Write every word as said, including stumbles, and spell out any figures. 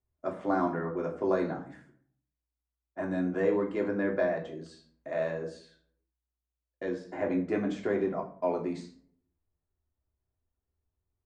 a flounder with a fillet knife. And then they were given their badges as, as having demonstrated all of these